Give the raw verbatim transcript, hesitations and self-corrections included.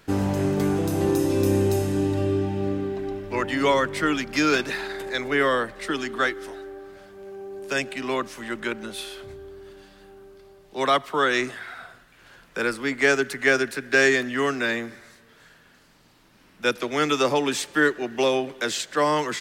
Lord, you are truly good, and we are truly grateful. Thank you, Lord, for your goodness. Lord, I pray that as we gather together today in your name, that the wind of the Holy Spirit will blow as strong or